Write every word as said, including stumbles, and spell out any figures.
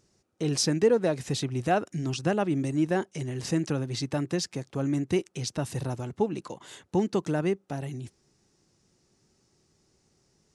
El sendero de accesibilidad nos da la bienvenida en el centro de visitantes que actualmente está cerrado al público, punto clave para iniciar